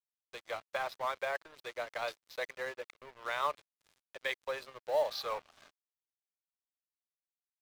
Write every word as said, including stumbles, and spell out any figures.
They've got fast linebackers. They got guys in the secondary that can move around and make plays on the ball. So